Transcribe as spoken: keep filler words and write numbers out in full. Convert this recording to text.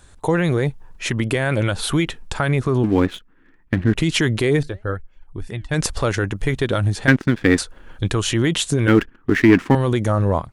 Accordingly, she began in a sweet, tiny little voice, and her teacher gazed at her with intense pleasure depicted on his handsome face until she reached the note where she had formerly gone wrong.